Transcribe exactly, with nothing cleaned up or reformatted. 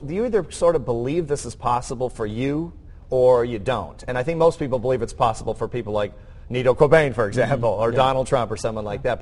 Do you either sort of believe this is possible for you or you don't? And I think most people believe it's possible for people like Nito Cobain, for example, or yeah. Donald Trump or someone like that.